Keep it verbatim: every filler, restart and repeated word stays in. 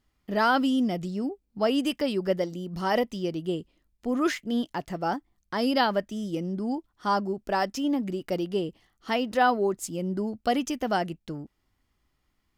ರಾವಿ ನದಿಯು ವೈದಿಕ ಯುಗದಲ್ಲಿ ಭಾರತೀಯರಿಗೆ ಪುರುಷ್ಣಿ ಅಥವಾ ಐರಾವತಿ ಎಂದೂ ಹಾಗೂ ಪ್ರಾಚೀನ ಗ್ರೀಕರಿಗೆ ಹೈಡ್ರಾವೋಟ್ಸ್ ಎಂದೂ ಪರಿಚಿತವಾಗಿತ್ತು.